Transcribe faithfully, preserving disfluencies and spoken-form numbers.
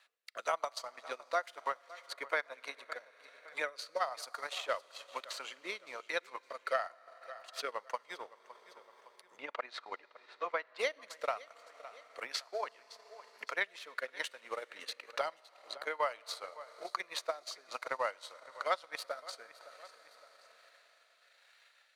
А нам надо с вами делать так, чтобы скрипальная энергетика не росла, а сокращалась. Вот, к сожалению, этого пока в целом по миру не происходит. Но в отдельных странах происходит. И прежде всего, конечно, в европейских. Там закрываются угольные станции, закрываются газовые станции.